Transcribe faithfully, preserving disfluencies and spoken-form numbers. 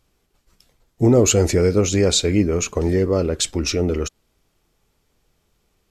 Una ausencia de dos días seguidos conlleva a la expulsión de los